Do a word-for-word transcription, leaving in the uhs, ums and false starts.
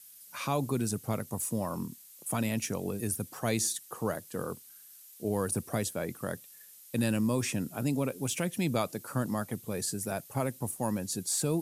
how good does a product perform financial? Is the price correct or or is the price value correct? And then emotion. I think what what strikes me about the current marketplace is that product performance, it's so